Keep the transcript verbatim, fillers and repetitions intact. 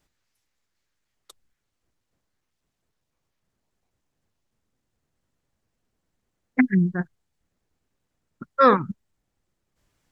嗯的，嗯